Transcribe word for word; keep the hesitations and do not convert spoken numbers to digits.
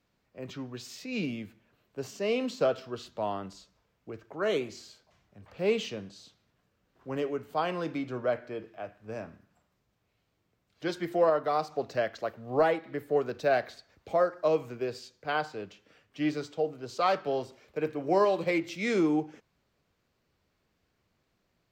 and to receive the same such response with grace and patience when it would finally be directed at them. Just before our gospel text, like right before the text, part of this passage, Jesus told the disciples that if the world hates you,